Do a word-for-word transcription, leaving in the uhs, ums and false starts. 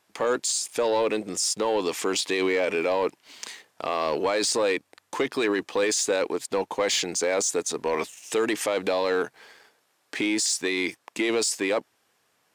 parts fell out in the snow the first day we had it out. Uh, Wiselight quickly replaced that with no questions asked. That's about a thirty-five dollar piece. They gave us the up